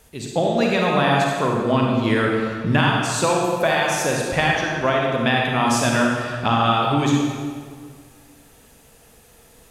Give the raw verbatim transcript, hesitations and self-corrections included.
is only going to last for one year. Not so fast, says Patrick Wright at the Mackinac Center, uh, who is